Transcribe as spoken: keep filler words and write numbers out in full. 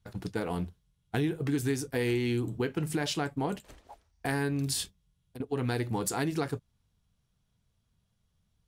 I can put that on. I need, because there's a weapon flashlight mod and an automatic mod. So I need like a